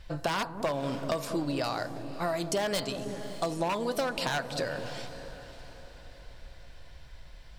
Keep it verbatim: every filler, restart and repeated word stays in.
the backbone of who we are, our identity, along with our character.